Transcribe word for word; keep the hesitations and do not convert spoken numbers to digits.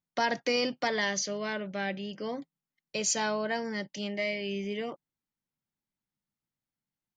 Parte del Palazzo Barbarigo es ahora una tienda de vidrio.